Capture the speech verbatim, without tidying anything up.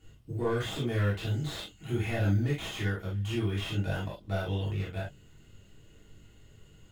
were Samaritans who had a mixture of Jewish and Babylonian background.